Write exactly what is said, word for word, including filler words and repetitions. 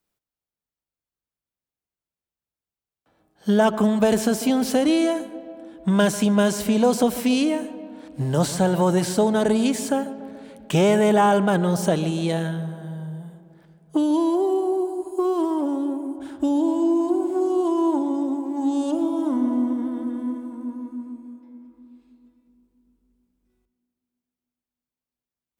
La conversación sería más y más filosofía. Nos salvó de eso una risa que del alma no salía. Uh, uh, uh, uh.